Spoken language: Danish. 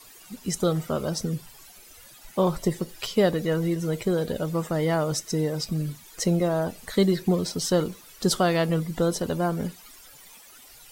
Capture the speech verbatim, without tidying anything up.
I stedet for at være sådan, åh, oh, det er forkert, at jeg hele tiden er ked af det, og hvorfor er jeg også det, og sådan tænker kritisk mod sig selv. Det tror jeg gerne, jeg vil blive bedre til at lade være med.